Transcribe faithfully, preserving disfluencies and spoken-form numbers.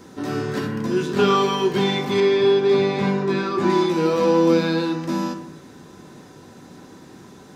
There's no beginning, there'll be no end.